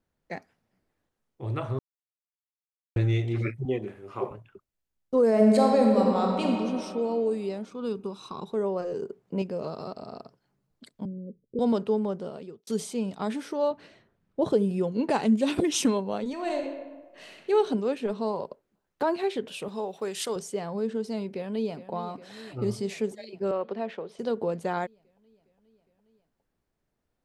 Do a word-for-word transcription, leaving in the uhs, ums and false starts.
感。哦，那很，你你们念的很好。对，你知道为什么吗？并不是说我语言说的有多好，或者我那个嗯多么多么的有自信，而是说我很勇敢。你知道为什么吗？因为因为很多时候刚开始的时候会受限，会受限于别人的眼光，尤嗯，其是在一个不太熟悉的国家。